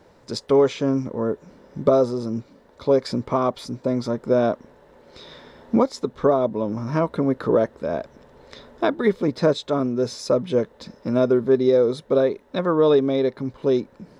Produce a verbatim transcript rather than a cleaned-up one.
distortion, or it buzzes and clicks and pops and things like that. What's the problem, and how can we correct that? I briefly touched on this subject in other videos, but I never really made a complete